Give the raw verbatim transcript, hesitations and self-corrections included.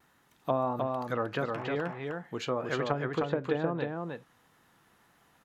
um, um, at our adjustment here, here, which uh, every time you push that down, down it